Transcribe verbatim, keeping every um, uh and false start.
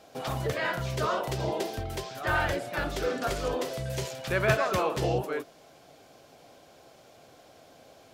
Auf dem Werkstoffhof, da ist ganz schön was los. Der Werkstoffhof.